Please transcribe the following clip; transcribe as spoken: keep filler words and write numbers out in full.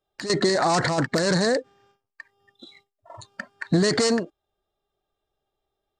के आठ आठ पैर है, लेकिन